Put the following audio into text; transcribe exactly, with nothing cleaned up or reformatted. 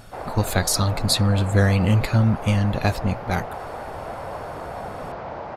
Equifax on consumers of varying income and ethnic background.